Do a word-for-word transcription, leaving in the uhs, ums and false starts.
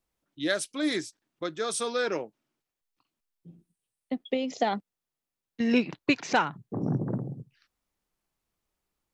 Yes, please, but just a little. Pizza. Pizza.